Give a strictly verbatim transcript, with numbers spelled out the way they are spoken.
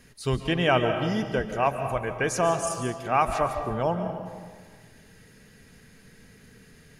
Zur Genealogie der Grafen von Edessa siehe Grafschaft Bouillon.